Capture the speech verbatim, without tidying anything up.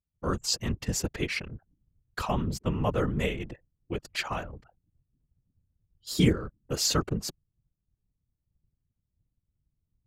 Earth's anticipation, comes the mother maid with child. Here the serpent's